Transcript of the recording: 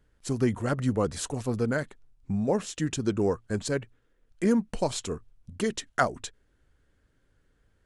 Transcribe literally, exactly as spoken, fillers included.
So they grabbed you by the scruff of the neck, marched you to the door, and said, "Impostor, get out."